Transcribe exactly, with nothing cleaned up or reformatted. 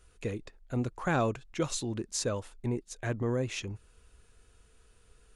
gate, and the crowd jostled itself in its admiration.